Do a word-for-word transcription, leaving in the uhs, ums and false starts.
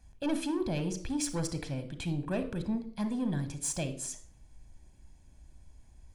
In a few days, peace was declared between Great Britain and the United States.